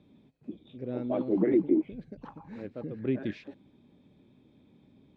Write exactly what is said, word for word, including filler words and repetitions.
Grande. Ho fatto British. Hai fatto British.